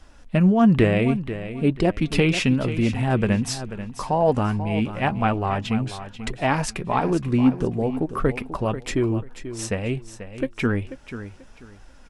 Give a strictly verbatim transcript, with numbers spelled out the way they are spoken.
And one day, a deputation of the inhabitants called on me at my lodgings to ask if I would lead the local cricket club to, say, victory.